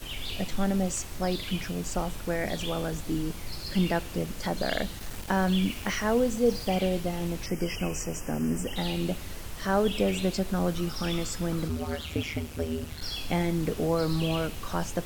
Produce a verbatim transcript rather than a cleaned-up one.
autonomous flight control software as well as the conductive tether. Um, how is it better than traditional systems, and how does the technology harness wind more efficiently and or more cost